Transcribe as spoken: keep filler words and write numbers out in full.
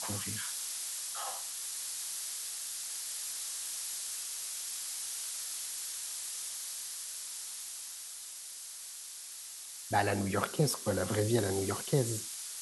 courir. Bah, à la new-yorkaise, quoi, la vraie vie à la new-yorkaise.